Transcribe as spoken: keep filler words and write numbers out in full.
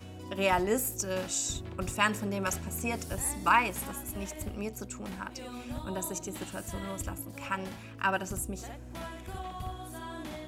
realistisch und fern von dem, was passiert ist, weiß, dass es nichts mit mir zu tun hat und dass ich die Situation loslassen kann, aber dass es mich